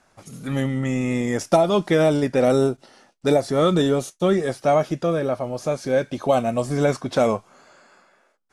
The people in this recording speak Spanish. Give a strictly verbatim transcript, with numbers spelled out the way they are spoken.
Mi, mi estado queda literal de la ciudad donde yo estoy, está bajito de la famosa ciudad de Tijuana, no sé si la has escuchado.